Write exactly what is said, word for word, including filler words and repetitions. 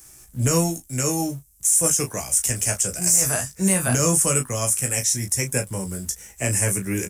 No, no photograph can capture that. Never, never. No photograph can actually take that moment and have it re-